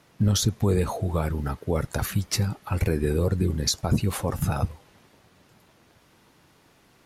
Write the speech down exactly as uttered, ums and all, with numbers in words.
No se puede jugar una cuarta ficha alrededor de un espacio forzado.